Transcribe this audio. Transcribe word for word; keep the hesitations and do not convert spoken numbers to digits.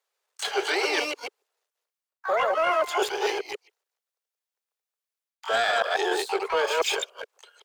That is the question.